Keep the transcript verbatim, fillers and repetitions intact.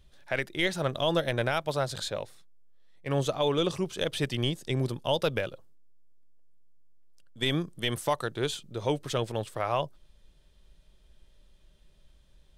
Hij deed eerst aan een ander en daarna pas aan zichzelf. In onze oude lullengroepsapp zit hij niet. Ik moet hem altijd bellen. Wim, Wim Vakker dus, de hoofdpersoon van ons verhaal,